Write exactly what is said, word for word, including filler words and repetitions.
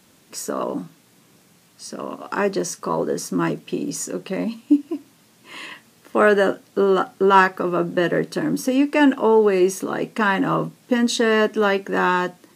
So, so I just call this my piece, okay? For the lack of a better term. So you can always like kind of pinch it like that,